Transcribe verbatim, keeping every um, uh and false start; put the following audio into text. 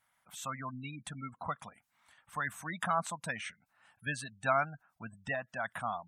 so you'll need to move quickly. For a free consultation, visit done with debt dot com.